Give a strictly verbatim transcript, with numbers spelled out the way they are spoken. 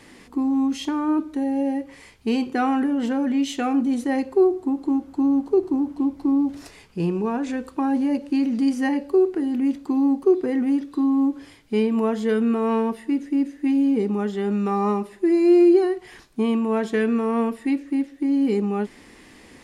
coucou chantaient, et dans leur joli chant disaient coucou, coucou, coucou, coucou. Et moi je croyais qu'ils disaient coupez-lui le cou, coupez-lui le cou. Et moi je m'enfuis, fui, fui, et moi je m'enfuyais, et moi je m'enfuis, fui, fui, et moi